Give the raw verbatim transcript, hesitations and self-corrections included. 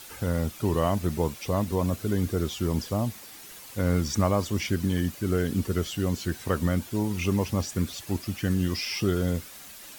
tura wyborcza była na tyle interesująca, znalazło się w niej tyle interesujących fragmentów, że można z tym współczuciem już